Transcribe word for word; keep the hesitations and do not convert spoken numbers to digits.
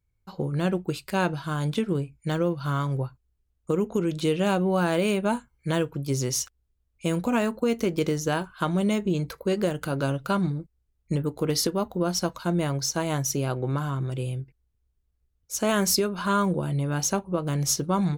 aho narikuhika bihangirwe nari obuhangwa orukurugirira abu wareeba nari kugyezesa. Enkora y'okwetegyereza hamwe n'ebintu kwegarukagarukamu nibikoresibwa kubaasa kuhamya ngu sayansi yaguma aha murembe. Sayansi y'obuhangwa nebaasa kubaganisibwamu